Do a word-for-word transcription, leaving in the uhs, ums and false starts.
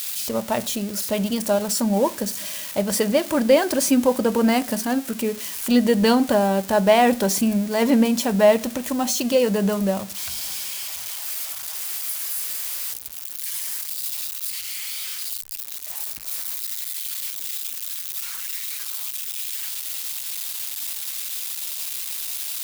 Tem uma parte, os perninhas, tá, elas são ocas. Aí você vê por dentro, assim, um pouco da boneca, sabe? Porque aquele dedão tá, tá aberto, assim, levemente aberto, porque eu mastiguei o dedão dela.